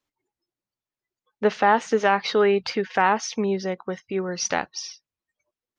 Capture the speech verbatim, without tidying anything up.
The fast is actually to fast music with fewer steps.